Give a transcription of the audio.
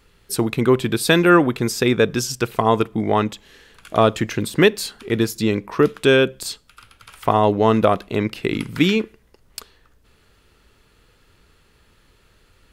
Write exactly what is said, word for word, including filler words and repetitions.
So we can go to the sender. We can say that this is the file that we want uh, to transmit. It is the encrypted file one dot m k v.